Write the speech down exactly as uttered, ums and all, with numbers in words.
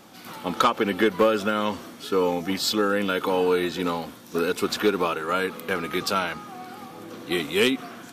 I'm copping a good buzz now, so I'll be slurring like always, you know, but that's what's good about it, right? Having a good time. Yeah, yeah.